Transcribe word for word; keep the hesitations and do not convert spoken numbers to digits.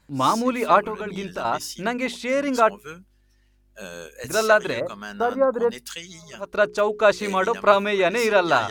ಮಾಮೂಲಿ ಆಟೋಗಳಿಗಿಂತ ನಂಗೆ sharing auto ಇದ್ರಲ್ಲಾದ್ರೆ ಸರಿಯಾದ್ರೆ ಹತ್ರ ಚೌಕಾಶಿ ಮಾಡೋ ಪ್ರಮೇಯನೇ ಇರಲ್ಲ.